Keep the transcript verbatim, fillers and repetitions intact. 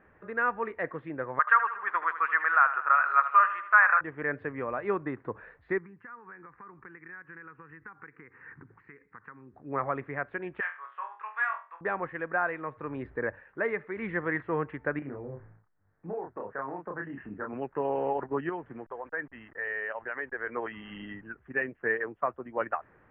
di Napoli. Ecco sindaco, facciamo subito questo gemellaggio tra la sua città e Radio Firenze Viola. Io ho detto, se vinciamo vengo a fare un pellegrinaggio nella sua città, perché se facciamo una qualificazione in Champions o un trofeo dobbiamo celebrare il nostro mister. Lei è felice per il suo concittadino? Molto, siamo molto felici, siamo molto orgogliosi, molto contenti e ovviamente per noi Firenze è un salto di qualità.